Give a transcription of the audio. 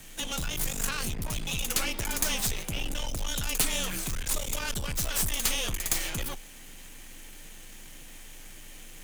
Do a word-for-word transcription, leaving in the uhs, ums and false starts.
In my life and how he point me in the right direction. Ain't no one like him, so why do I trust in him? If it